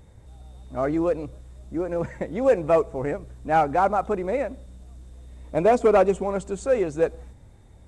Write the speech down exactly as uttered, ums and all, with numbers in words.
Or you wouldn't, you wouldn't, you wouldn't vote for him. Now, God might put him in. And that's what I just want us to see, is that